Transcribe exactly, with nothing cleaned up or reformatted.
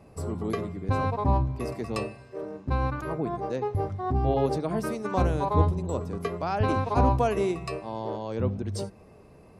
모습을 보여드리기 위해서 계속해서 하고 있는데 뭐 제가 할 수 있는 말은 그것뿐인 것 같아요. 빨리 하루빨리 어, 여러분들을 집